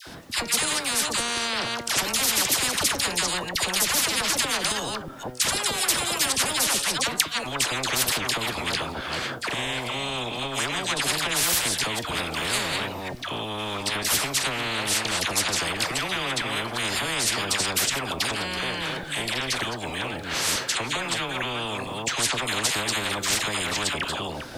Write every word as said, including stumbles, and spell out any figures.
전반적으로 조사가 너무 제한적이라 못하게 이루어졌고